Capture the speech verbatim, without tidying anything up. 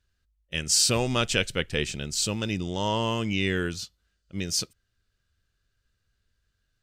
and so much expectation and so many long years. I mean, so,